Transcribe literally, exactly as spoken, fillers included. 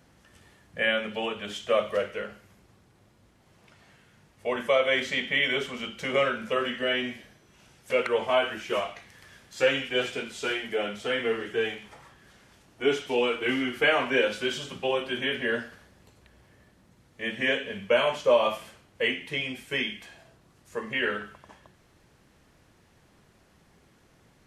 and the bullet just stuck right there. forty-five A C P, this was a two hundred thirty grain Federal Hydra-Shok. Same distance, same gun, same everything. This bullet, we found this. This is the bullet that hit here. It hit and bounced off eighteen feet from here